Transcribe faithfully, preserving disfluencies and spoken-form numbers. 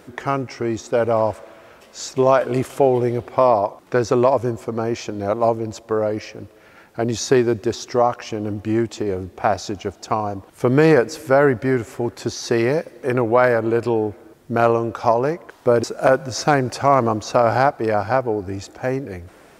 Countries that are slightly falling apart, there's a lot of information there, a lot of inspiration. And you see the destruction and beauty of the passage of time. For me, it's very beautiful to see it, in a way a little melancholic, but at the same time, I'm so happy I have all these paintings.